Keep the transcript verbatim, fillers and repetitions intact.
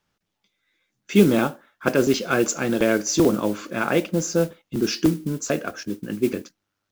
Vielmehr hat er sich als eine Reaktion auf Ereignisse in bestimmten Zeitabschnitten entwickelt.